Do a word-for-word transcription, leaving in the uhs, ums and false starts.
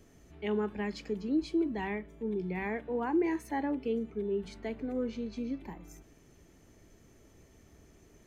É uma prática de intimidar, humilhar ou ameaçar alguém por meio de tecnologias digitais.